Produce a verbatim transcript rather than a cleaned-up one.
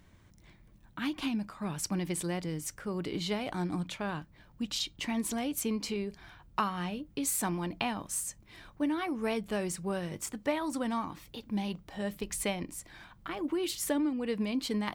I came across one of his letters called J'ai un autre, which translates into I is someone else. When I read those words, the bells went off. It made perfect sense. I wish someone would have mentioned that